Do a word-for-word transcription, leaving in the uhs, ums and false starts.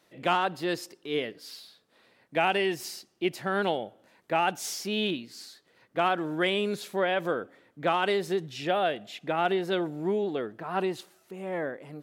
God just is. God is eternal. God sees. God reigns forever. God is a judge. God is a ruler. God is fair and